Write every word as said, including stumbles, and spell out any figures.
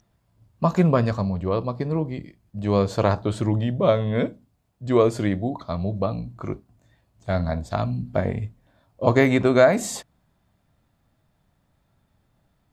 Makin banyak kamu jual, makin rugi. Jual seratus rugi banget. Jual seribu, kamu bangkrut. Jangan sampai. Oke gitu guys.